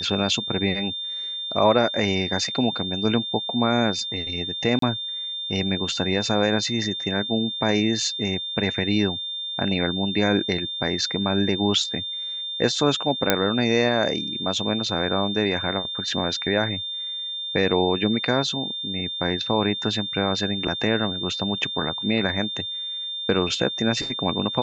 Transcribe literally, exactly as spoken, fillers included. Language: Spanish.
Suena súper bien. Ahora, eh, así como cambiándole un poco más eh, de tema, eh, me gustaría saber así si tiene algún país eh, preferido a nivel mundial, el país que más le guste. Esto es como para dar una idea y más o menos saber a dónde viajar la próxima vez que viaje. Pero yo en mi caso, mi país favorito siempre va a ser Inglaterra. Me gusta mucho por la comida y la gente. Pero usted tiene así como alguno